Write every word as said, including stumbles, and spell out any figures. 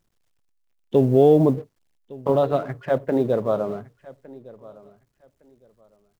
तो वो मुझे थोड़ा सा एक्सेप्ट नहीं कर पा रहा मैं एक्सेप्ट नहीं कर पा रहा मैं एक्सेप्ट नहीं कर पा रहा मैं